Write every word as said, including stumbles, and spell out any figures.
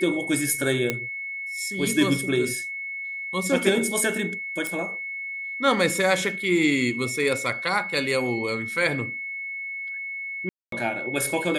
tem alguma coisa estranha com esse Sim, The com Good certeza. Place. Com Só que antes certeza. você atribui. Pode falar? Não, mas você acha que você ia sacar que ali é o, é o inferno? Cara, mas qual que é o